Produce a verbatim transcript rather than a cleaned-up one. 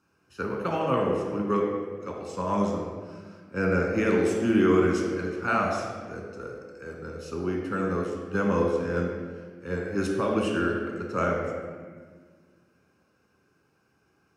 He said, well, come on over. So we wrote a couple songs, and, and uh, he had a little studio at his, at his house. That, uh, and uh, so we turned those demos in, and his publisher at the time